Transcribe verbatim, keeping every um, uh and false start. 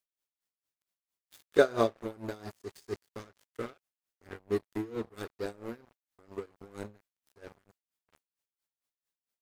Skyhawk one nine six six Foxtrot. In midfield, right downwind, runway one seven.